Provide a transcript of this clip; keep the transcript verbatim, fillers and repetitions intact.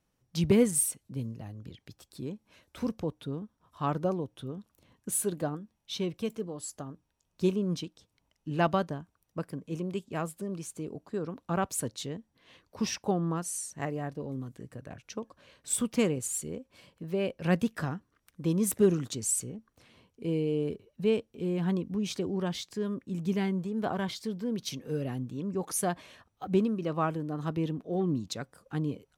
cibez denilen bir bitki, turp otu, hardal otu, ısırgan, şevketi bostan, gelincik, labada, bakın elimdeki yazdığım listeyi okuyorum, Arap saçı, kuşkonmaz, her yerde olmadığı kadar çok, su teresi ve radika, deniz börülcesi e, ve e, hani bu işle uğraştığım, ilgilendiğim ve araştırdığım için öğrendiğim, yoksa benim bile varlığından haberim olmayacak, hani